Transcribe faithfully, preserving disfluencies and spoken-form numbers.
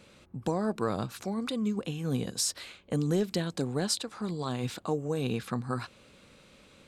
Barbara formed a new alias and lived out the rest of her life away from her